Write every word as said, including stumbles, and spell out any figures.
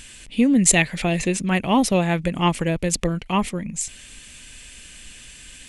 Human sacrifices might also have been offered up as burnt offerings.